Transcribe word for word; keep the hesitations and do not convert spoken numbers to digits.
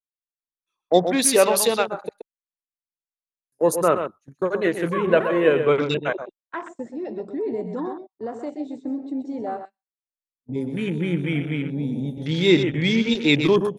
En plus, il y a l'ancien acteur Brosnan. Tu le connais, celui il a fait euh, GoldenEye. Ah, sérieux? Donc lui, il est dans la série justement que tu me dis là. Mais oui, oui, oui, oui, oui. Il y est, lui et d'autres